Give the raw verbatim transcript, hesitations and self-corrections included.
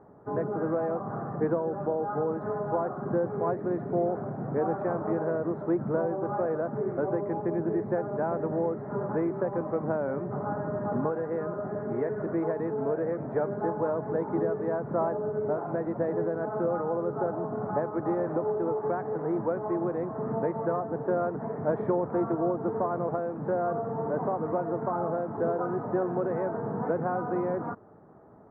Next to the rail is Old Bold Boy, twice, uh, twice finished fourth in the champion hurdle. Sweet Glow is the trailer as they continue the descent down towards the second from home. Mudahim yet to be headed. Mudahim jumps it well. Flaky down the outside of Meditator, then a turn. All of a sudden, Hebridean looks to have cracked and he won't be winning. They start the turn uh, shortly towards the final home turn. They start the run to the final home turn, and it's still Mudahim that has the edge.